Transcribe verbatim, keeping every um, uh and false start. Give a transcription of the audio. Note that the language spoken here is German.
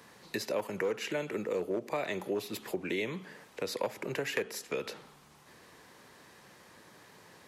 ist auch in Deutschland und Europa ein großes Problem, das oft unterschätzt wird.